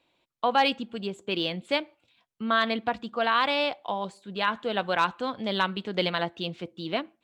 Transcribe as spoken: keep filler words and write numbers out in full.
Ho vari tipi di esperienze, ma nel particolare ho studiato e lavorato nell'ambito delle malattie infettive.